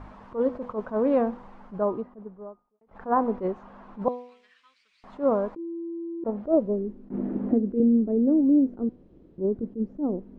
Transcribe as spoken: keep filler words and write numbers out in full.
political career, though it had brought great calamities, both the House of Stuart and of Bourbon, had been by no means unfavorable to himself.